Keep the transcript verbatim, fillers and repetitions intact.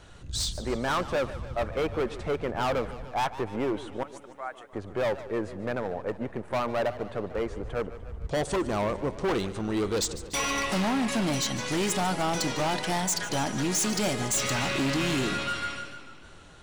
The amount of, of acreage taken out of active use once the project is built is minimal. It, you can farm right up until the base of the turbine. Paul Furtnauer reporting from Rio Vista. For more information, please log on to broadcast dot u c davis dot e d u.